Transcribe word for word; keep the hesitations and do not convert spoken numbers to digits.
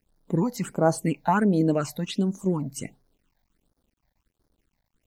против Красной Армии на Восточном фронте.